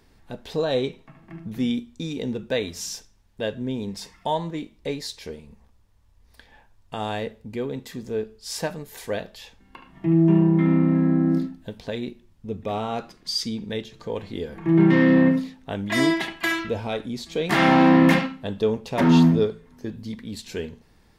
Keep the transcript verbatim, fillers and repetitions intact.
play the E in the bass. That means on the A string, I go into the seventh fret and play the barred C major chord here. I mute the high E string and don't touch the, the deep E string.